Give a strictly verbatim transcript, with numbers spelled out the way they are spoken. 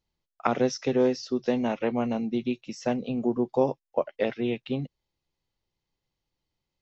Harrezkero ez zuten harreman handirik izan inguruko herriekin.